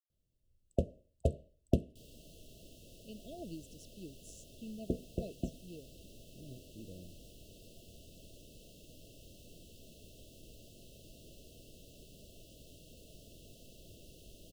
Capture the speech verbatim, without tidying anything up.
In all these disputes, he never quite yielded.